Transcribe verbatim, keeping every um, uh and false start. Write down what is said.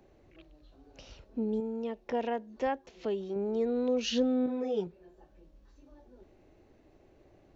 меня города твои не нужны